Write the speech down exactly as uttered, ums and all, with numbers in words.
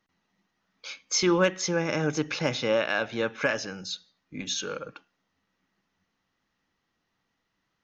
"To what do I owe the pleasure of your presence?" he said.